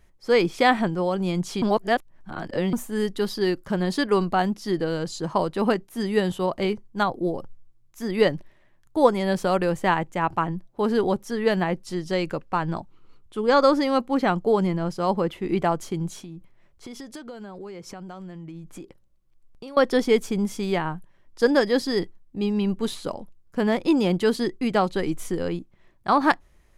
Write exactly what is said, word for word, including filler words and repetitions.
所以现在很多年轻我的啊公司就是可能是轮班制的时候，就会自愿说，哎，那我自愿过年的时候留下来加班，或是我自愿来值这个班哦。主要都是因为不想过年的时候回去遇到亲戚。其实这个呢，我也相当能理解，因为这些亲戚啊，真的就是明明不熟，可能一年就是遇到这一次而已，然后他